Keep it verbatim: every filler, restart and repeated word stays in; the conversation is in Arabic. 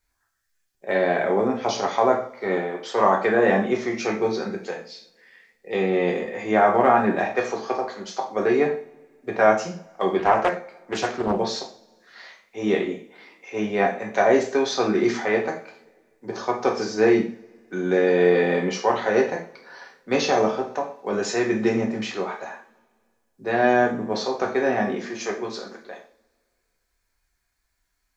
آه، أولا هشرحها لك آه، بسرعة كده يعني إيه future goals and plans. آه، هي عبارة عن الأهداف والخطط المستقبلية بتاعتي أو بتاعتك بشكل مبسط. هي إيه؟ هي أنت عايز توصل لإيه في حياتك؟ بتخطط إزاي لمشوار حياتك؟ ماشي على خطة ولا سايب الدنيا تمشي لوحدها؟ ده ببساطة كده يعني إيه future goals and plans.